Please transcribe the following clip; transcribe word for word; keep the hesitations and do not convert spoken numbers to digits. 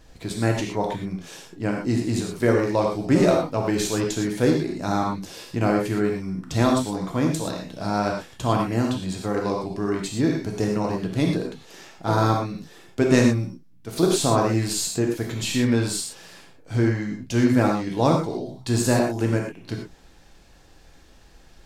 because Magic Rock, in, you know, is, is a very local beer, obviously, to Phoebe. Um, you know, if you're in Townsville in Queensland, uh, Tiny Mountain is a very local brewery to you, but they're not independent. Um, but then the flip side is that for consumers who do value local, does that limit the